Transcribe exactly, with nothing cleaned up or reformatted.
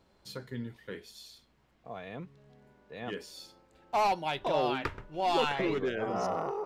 Stuck in your place. Oh, I am? Damn. Yes. Oh my god. Oh, why? Look who it is. Uh,